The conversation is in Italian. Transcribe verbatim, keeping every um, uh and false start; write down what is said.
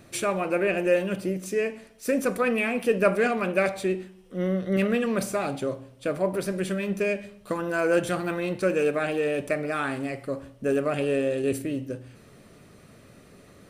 riusciamo ad avere delle notizie senza poi neanche davvero mandarci nemmeno un messaggio, cioè proprio semplicemente con l'aggiornamento delle varie timeline, ecco, delle varie feed.